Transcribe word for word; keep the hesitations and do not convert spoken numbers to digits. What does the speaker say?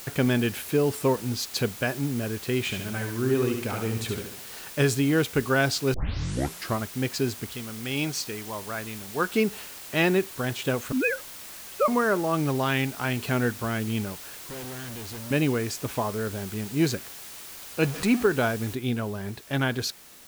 recommended Phil Thornton's Tibetan meditation, and I really got into it. As the years progressed, electronic mixes became a mainstay while writing and working, and it branched out from there. Somewhere along the line, I encountered Brian Eno, who I learned is in many ways the father of ambient music. A deeper dive into Eno land, and I discovered